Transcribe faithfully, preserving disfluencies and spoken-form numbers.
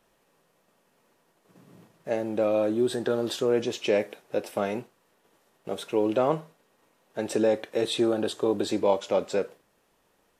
and uh, use internal storage is checked. That's fine. Now scroll down and select su underscore busybox.zip.